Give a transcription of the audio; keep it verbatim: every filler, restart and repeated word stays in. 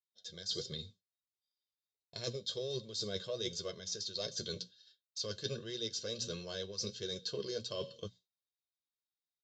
to mess with me. I hadn't told most of my colleagues about my sister's accident, so I couldn't really explain to them why I wasn't feeling totally on top of